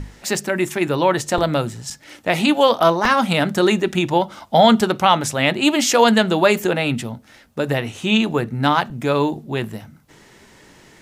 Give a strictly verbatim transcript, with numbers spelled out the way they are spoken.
Exodus thirty-three, the Lord is telling Moses that he will allow him to lead the people on to the promised land, even showing them the way through an angel, but that he would not go with them.